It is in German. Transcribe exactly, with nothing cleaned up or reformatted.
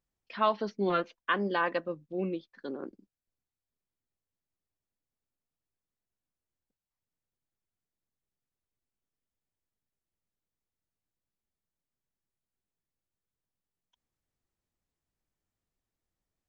Kauf es nur als Anlage, aber wohn nicht drinnen.